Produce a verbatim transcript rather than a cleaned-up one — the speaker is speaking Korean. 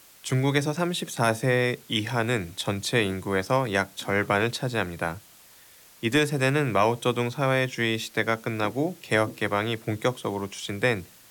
중국에서 삼십사 세 이하는 전체 인구에서 약 절반을 차지합니다. 이들 세대는 마오쩌둥 사회주의 시대가 끝나고 개혁개방이 본격적으로 추진된